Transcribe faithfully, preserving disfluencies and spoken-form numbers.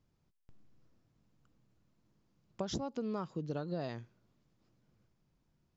пошла ты нахуй дорогая